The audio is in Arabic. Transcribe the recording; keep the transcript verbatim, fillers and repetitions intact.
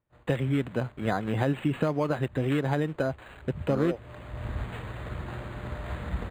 التغيير ده يعني هل في سبب واضح للتغيير؟ هل انت اضطريت